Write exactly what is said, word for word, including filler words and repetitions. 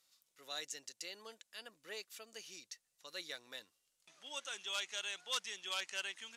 provides entertainment and a break from the heat for the young men. बहुत enjoy कर रहे हैं, बहुत enjoy कर रहे हैं क्योंकि